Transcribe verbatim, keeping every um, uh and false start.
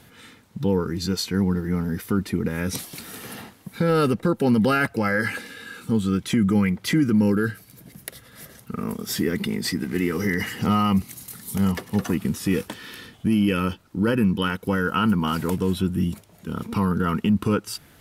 blower resistor, whatever you want to refer to it as. Uh, the purple and the black wire, those are the two going to the motor. Oh, let's see, I can't even see the video here. Um, well, hopefully you can see it. The uh, red and black wire on the module, those are the uh, power and ground inputs.